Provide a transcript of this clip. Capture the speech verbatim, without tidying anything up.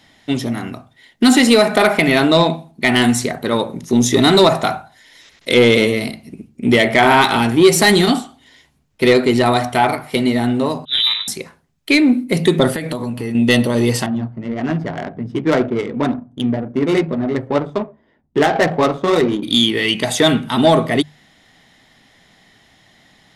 funcionando. No sé si va a estar generando ganancia, pero funcionando va a estar. Eh, de acá a diez años, creo que ya va a estar generando ganancia. Que estoy perfecto con que dentro de diez años genere ganancia. Al principio hay que, bueno, invertirle y ponerle esfuerzo, plata, esfuerzo y, y dedicación, amor, cariño.